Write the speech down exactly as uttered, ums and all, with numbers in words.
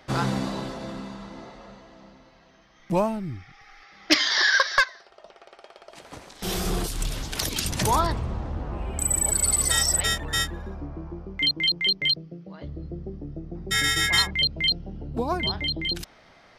One. One. Oh, it's a sniper. What? Wow. One. One.